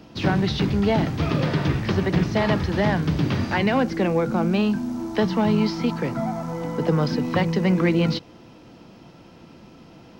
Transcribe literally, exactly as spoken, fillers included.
Strongest you can get. Because if it can stand up to them, I know it's gonna work on me. That's why I use Secret, with the most effective ingredients.